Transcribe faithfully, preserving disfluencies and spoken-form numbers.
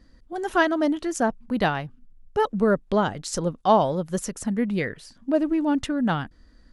When the final minute is up, we die. But we're obliged to live all of the six hundred years, whether we want to or not.